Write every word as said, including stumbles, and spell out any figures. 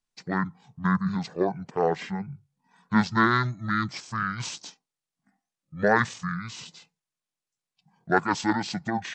toward maybe his heart and passion. His name means feast, my feast. Like I said, it's the third